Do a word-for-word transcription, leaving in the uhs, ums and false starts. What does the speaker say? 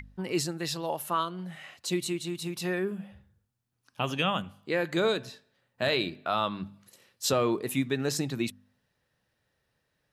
Isn't this a lot of fun? Two, two, two, two, two. How's it going? Yeah, good. Hey, um, so if you've been listening to these